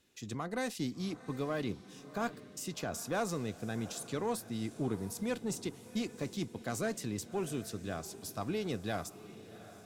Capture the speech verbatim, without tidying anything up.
демографии и поговорим, как сейчас связаны экономический рост и уровень смертности и какие показатели используются для сопоставления, для